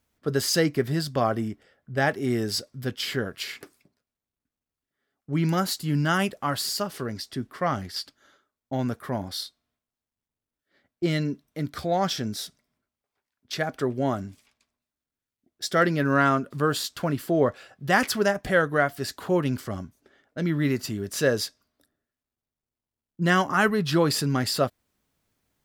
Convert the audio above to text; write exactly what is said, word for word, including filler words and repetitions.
for the sake of his body, that is, the church. We must unite our sufferings to Christ on the cross. In, in Colossians chapter one, starting in around verse twenty-four, that's where that paragraph is quoting from. Let me read it to you. It says, "Now I rejoice in my suffering."